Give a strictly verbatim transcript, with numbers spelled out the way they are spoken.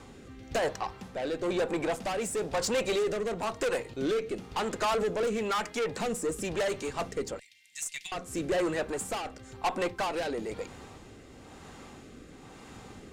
तय था। पहले तो ये अपनी गिरफ्तारी से बचने के लिए इधर उधर भागते रहे, लेकिन अंतकाल वो बड़े ही नाटकीय ढंग से सीबीआई के हत्थे चढ़े, जिसके बाद सीबीआई उन्हें अपने साथ अपने कार्यालय ले गई।